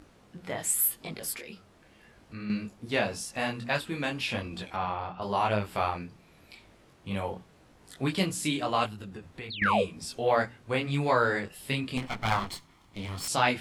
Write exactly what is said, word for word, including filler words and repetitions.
this industry. Mm, yes, and as we mentioned, uh, a lot of, um, you know, we can see a lot of the b- big names, or when you are thinking about, you know, sci